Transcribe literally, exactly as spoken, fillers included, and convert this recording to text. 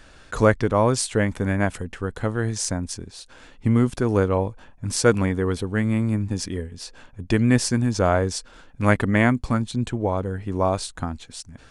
collected all his strength in an effort to recover his senses. He moved a little, and suddenly there was a ringing in his ears, a dimness in his eyes, and like a man plunged into water, he lost consciousness.